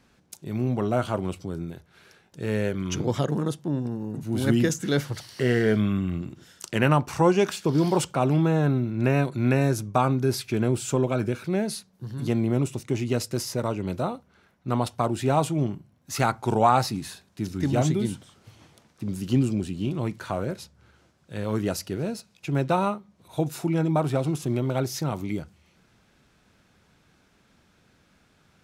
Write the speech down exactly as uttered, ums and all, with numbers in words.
Ήμουν πολλά χαρούμενος που με ε, και εγώ χαρούμενος που, που με έπιασες τηλέφωνο. Ε, είναι ένα project στο οποίο προσκαλούμε νέ, νέες μπάντες και νέους σόλο καλλιτέχνες mm-hmm. γεννημένους το δύο χιλιάδες τέσσερα και μετά να μας παρουσιάσουν σε ακροάσεις τη δουλειά τους, τους, την δική τους μουσική, όχι covers, ε, όχι διασκευές και μετά hopefully να την παρουσιάσουμε σε μια μεγάλη συναυλία.